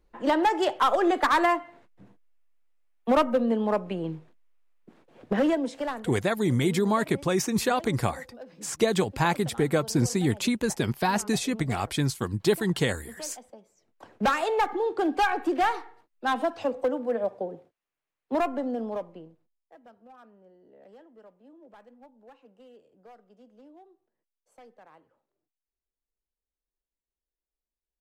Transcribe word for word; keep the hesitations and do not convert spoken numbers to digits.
لما اجي اقول لك على مربي من المربين، ما هي المشكله عندنا. With every major marketplace and shopping cart, schedule package pickups and see your cheapest and fastest shipping options from different carriers. مع انك ممكن تعطي ده مع فتح القلوب والعقول. مربي من المربين، مجموعه من العيال وبيربيهم، وبعدين هوب واحد جه جار جديد ليهم سيطر عليهم.